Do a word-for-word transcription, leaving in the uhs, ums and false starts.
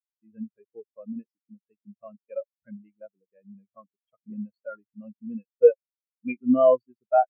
he's only played forty-five minutes. It's going to take him time to get up to Premier League level again. You know, you can't just chuck him in necessarily for ninety minutes. But Maitland-Niles is a back